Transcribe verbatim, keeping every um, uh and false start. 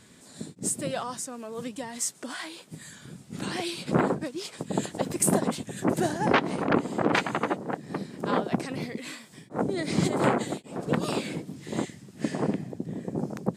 Stay awesome. I love you guys. Bye. Bye. Ready? Epic start. Bye. Oh, that kind of hurt.